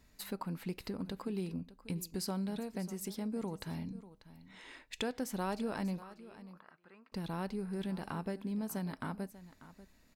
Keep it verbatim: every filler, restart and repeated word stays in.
für Konflikte unter Kollegen, insbesondere wenn sie sich ein Büro teilen. Stört das Radio einen der radiohörende Arbeitnehmer seine Arbeit